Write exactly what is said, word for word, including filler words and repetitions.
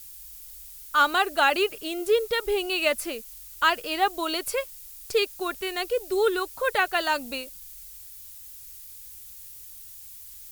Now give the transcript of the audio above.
আমার গাড়ির ইঞ্জিনটা ভেঙে গেছে আর এরা বলেছে ঠিক করতে নাকি দু লক্ষ টাকা লাগবে।